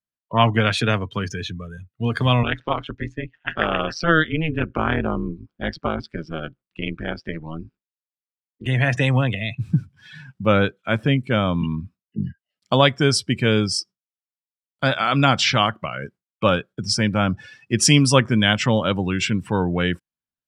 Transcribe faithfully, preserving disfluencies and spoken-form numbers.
Oh, I'm good. I should have a PlayStation by then. Will it come out on Xbox or P C? Uh, sir, you need to buy it on Xbox because uh, Game Pass day one. Game Pass day one, gang. But I think um, I like this because I, I'm not shocked by it. But at the same time, it seems like the natural evolution for a way